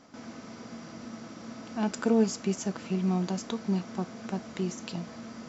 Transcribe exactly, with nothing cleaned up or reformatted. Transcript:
открой список фильмов доступных по подписке